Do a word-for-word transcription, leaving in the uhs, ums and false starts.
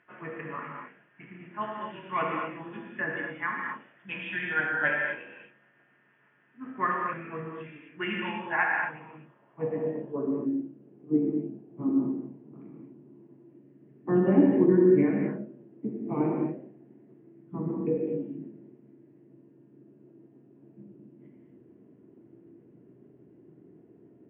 with the knife. It can be helpful to draw these loops as you count to make sure you're in the right place. And of course, when you go to label that point with an important three. Um, our last order here is five, comma fifteen.